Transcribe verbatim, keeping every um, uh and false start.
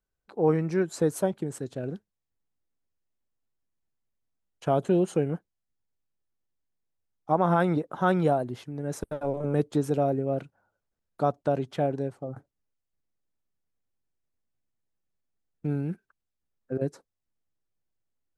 oyuncu seçsen kimi seçerdin? Çağatay Ulusoy mu? Ama hangi hangi hali? Şimdi mesela o Medcezir hali var. Gattar içeride falan. Hı, evet.